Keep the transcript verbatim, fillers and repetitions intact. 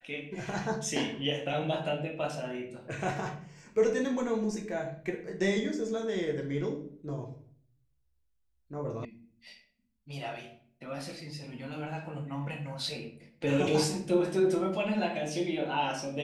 que sí, ya están bastante pasaditos. Pero tienen buena música. Cre- ¿De ellos es la de The Middle? No, no, ¿verdad? Mira, vi, te voy a ser sincero, yo la verdad con los nombres no sé, pero yo, sé- tú, tú, tú me pones la canción y yo, ah, son de